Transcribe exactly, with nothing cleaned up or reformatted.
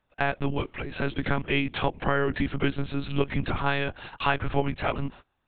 at the workplace has become a top priority for businesses looking to hire high-performing talent.